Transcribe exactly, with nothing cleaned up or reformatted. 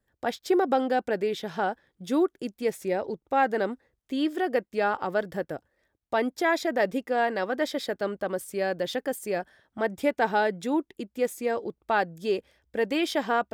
पश्चिमबङ्ग प्रदेशः जूट् इत्यस्य उत्पादनं तीव्रगत्या अवर्धत, पञ्चाशदधिक नवदशशतं तमस्य दशकस्य मध्यतः जूट् इत्यस्य उत्पाद्ये प्रदेशः